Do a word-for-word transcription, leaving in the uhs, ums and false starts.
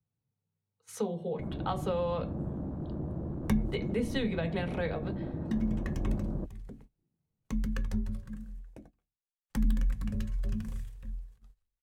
så hårt. Alltså det, det suger verkligen röv.